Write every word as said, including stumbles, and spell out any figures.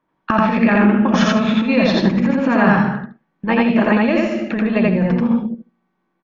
Afrikan oso zuria sentitzen zara, nahi eta nahi ez pribilegiatu.